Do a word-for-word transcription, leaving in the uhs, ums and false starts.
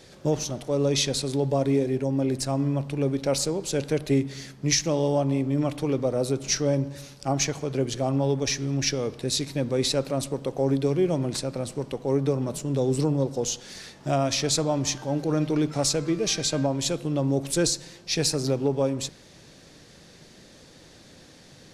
მოვხსნათ ყველა ის შესაძლო ბარიერი, რომელიც ამ მიმართულებით არსებობს. ერთ-ერთი მნიშვნელოვანი მიმართულება, რაზეც ჩვენ ამ შეხვედრების განმავლობაში ვიმუშავებთ, ეს იქნება ის სატრანსპორტო კორიდორი, რომელიც სატრანსპორტო კორიდორმაც უნდა უზრუნველყოს შესაბამისი კონკურენტული ფასები და შესაბამისად უნდა მოგვცეს შესაძლებლობა იმ